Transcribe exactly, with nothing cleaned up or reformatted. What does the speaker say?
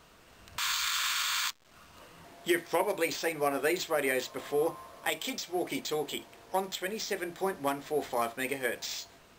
You've probably seen one of these radios before, a kids walkie-talkie on twenty-seven point one four five megahertz.